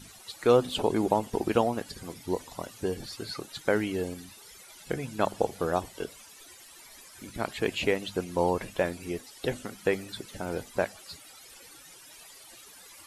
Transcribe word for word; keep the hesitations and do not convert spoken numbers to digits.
It's good, it's what we want, but we don't want it to kind of look like this. This looks very, um, very not what we're after. You can actually change the mode down here to different things which kind of affect